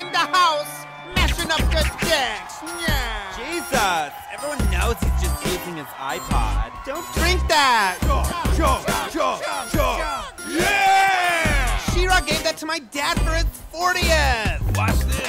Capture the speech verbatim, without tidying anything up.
the house, messing up the decks. Yeah. Jesus, everyone knows he's just using his iPod. Don't drink that. Chug, chug, chug, chug. Yeah! She-Ra gave that to my dad for his fortieth. Watch this.